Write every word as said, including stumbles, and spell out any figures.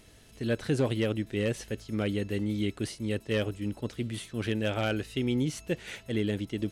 La trésorière du P S, Fatima Yadani, est co-signataire d'une contribution générale féministe. Elle est l'invitée de